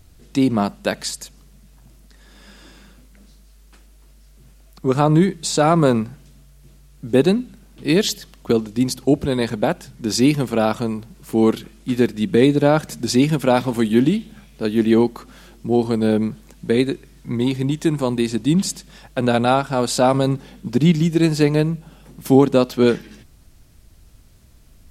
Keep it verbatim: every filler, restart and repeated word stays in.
thematekst. We gaan nu samen bidden. Eerst, ik wil de dienst openen in gebed, de zegen vragen voor ieder die bijdraagt, de zegen vragen voor jullie, dat jullie ook mogen um, beide meegenieten van deze dienst. En daarna gaan we samen drie liederen zingen voordat we